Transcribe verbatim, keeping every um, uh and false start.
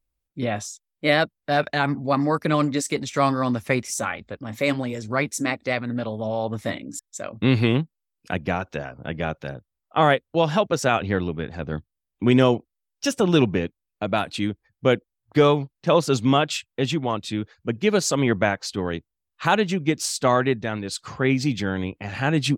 Yes. Yep. Uh, I'm, I'm working on just getting stronger on the faith side, but my family is right smack dab in the middle of all the things. So mm-hmm. I got that. I got that. All right. Well, help us out here a little bit, Heather. We know just a little bit about you, but go tell us as much as you want to, but give us some of your backstory. How did you get started down this crazy journey, and how did you